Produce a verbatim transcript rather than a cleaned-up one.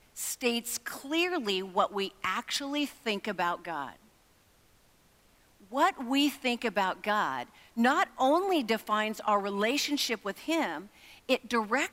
states clearly what we actually think about God. What we think about God not only defines our relationship with Him, it directs